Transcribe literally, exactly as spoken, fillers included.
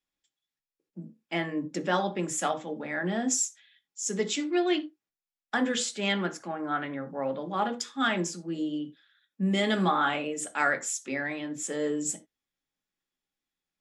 and developing self-awareness so that you really understand what's going on in your world. A lot of times we minimize our experiences